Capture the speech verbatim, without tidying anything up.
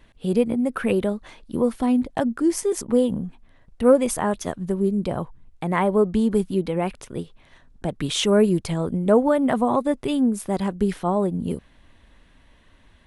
Hidden in the cradle, you will find a goose's wing. Throw this out of the window, and I will be with you directly. But be sure you tell no one of all the things that have befallen you."